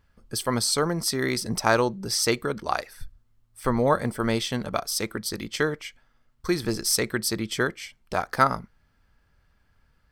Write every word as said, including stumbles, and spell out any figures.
is from a sermon series entitled The Sacred Life. For more information about Sacred City Church, please visit sacred city church dot com.